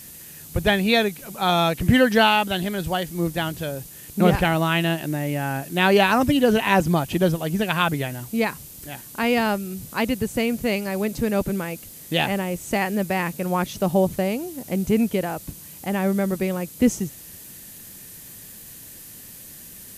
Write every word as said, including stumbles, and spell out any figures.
But then he had a uh, computer job. Then him and his wife moved down to North yeah. Carolina, and they uh, now, yeah, I don't think he does it as much. He does it like he's like a hobby guy now. Yeah, yeah. I um I did the same thing. I went to an open mic. Yeah. And I sat in the back and watched the whole thing and didn't get up. And I remember being like, "This is."